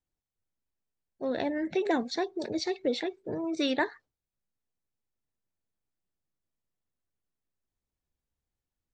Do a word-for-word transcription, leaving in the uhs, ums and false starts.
Ừ, em thích đọc sách, những cái sách về sách gì đó?